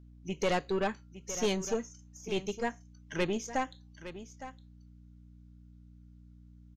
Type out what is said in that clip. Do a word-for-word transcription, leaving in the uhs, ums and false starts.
literatura, literatura ciencias, ciencias, crítica, revista, revista.